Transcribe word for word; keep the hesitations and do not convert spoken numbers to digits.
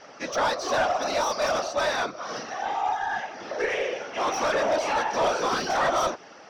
He tried to set up for the Alabama Slam. Don't let him miss the clothesline, Turbo.